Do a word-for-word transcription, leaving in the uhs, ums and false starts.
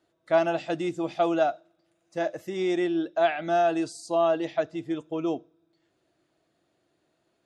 كان الحديث حول تأثير الأعمال الصالحة في القلوب.